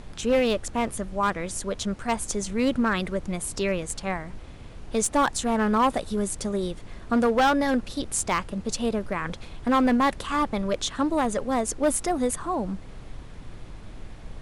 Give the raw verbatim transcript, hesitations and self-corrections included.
dreary expanse of waters which impressed his rude mind with mysterious terror. His thoughts ran on all that he was to leave, on the well-known peat stack and potato ground, and on the mud cabin which, humble as it was, was still his home.